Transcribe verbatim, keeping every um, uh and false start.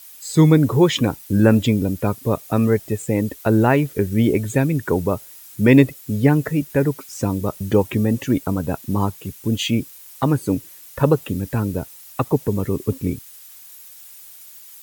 ꯁꯨꯃꯟ ꯘꯣꯁꯅ ꯂꯝꯖꯤꯡ ꯂꯝꯇꯥꯛꯄ ꯑꯃꯔꯇ꯭ꯌ ꯁꯦꯟ ꯑꯦ ꯂꯥꯏꯐ ꯔꯤꯑꯦꯛꯖꯥꯃꯤꯟ ꯀꯧꯕ ꯃꯤꯅꯤꯠ ꯌꯥꯡꯈꯩ ꯇꯔꯨꯛ ꯁꯥꯡꯕ ꯗꯣꯀꯨꯃꯦꯟꯇꯔꯤ ꯑꯃꯗ ꯃꯍꯥꯛꯀꯤ ꯄꯨꯟꯁꯤ ꯑꯃꯁꯨꯡ ꯊꯕꯛꯀꯤ ꯃꯇꯥꯡꯗ ꯑꯀꯨꯞꯄ ꯃꯔꯣꯜ ꯎꯠꯂꯤ꯫